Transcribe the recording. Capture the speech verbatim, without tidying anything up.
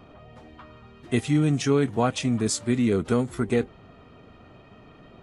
If you enjoyed watching this video, don't forget